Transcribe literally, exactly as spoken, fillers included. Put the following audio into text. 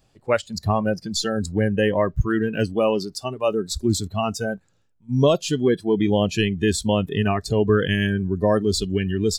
questions, comments, concerns when they are prudent, as well as a ton of other exclusive content, much of which we'll be launching this month in October. And regardless of when you're listening